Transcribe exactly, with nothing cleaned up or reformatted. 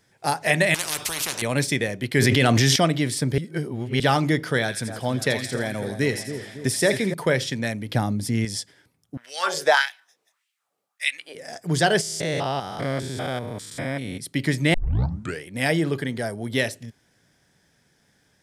Uh, and, and I appreciate the honesty there because, again, I'm just trying to give some people, younger crowd some context around all of this. The second question then becomes is, was that was that a because now now you're looking and go, well, yes,